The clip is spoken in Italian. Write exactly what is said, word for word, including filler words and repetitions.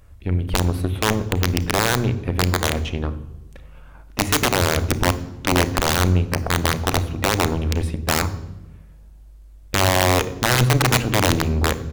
Io mi chiamo Sansone, ho ventitré anni e vengo dalla Cina. Ti sei da tipo due tre anni da quando ancora studiavo all'università e mi hanno sempre piaciuto le lingue